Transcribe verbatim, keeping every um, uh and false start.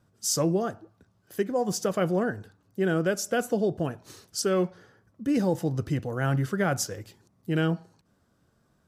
so what? Think of all the stuff I've learned. You know, that's that's the whole point. So be helpful to the people around you, for God's sake, you know?